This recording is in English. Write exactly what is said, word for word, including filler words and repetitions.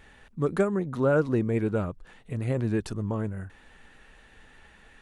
Montgomery gladly made it up and handed it to the miner.